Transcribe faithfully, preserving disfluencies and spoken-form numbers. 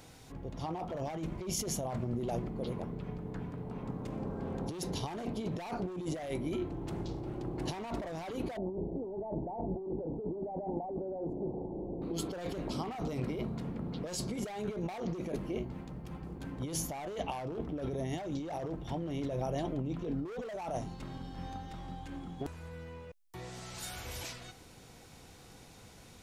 तो थाना प्रभारी कैसे शराबबंदी लागू करेगा? जिस थाने की डाक बोली जाएगी, थाना प्रभारी का नियुक्ति होगा डाक बोल करके, जो ज्यादा माल देगा उसकी उस तरह के थाना देंगे, एसपी जाएंगे माल दे करके। ये सारे आरोप लग रहे हैं, और ये आरोप हम नहीं लगा रहे हैं, उन्हीं के लोग लगा रहे हैं।